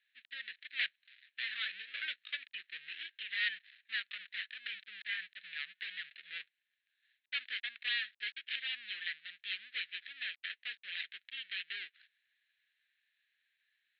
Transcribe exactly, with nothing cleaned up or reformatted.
Mục tiêu được thiết lập đòi hỏi những nỗ lực không chỉ của Mỹ, Iran mà còn cả các bên trung gian trong nhóm P năm cộng một. Trong thời gian qua, giới chức Iran nhiều lần bàn tiếng về việc nước này sẽ quay trở lại thực thi đầy đủ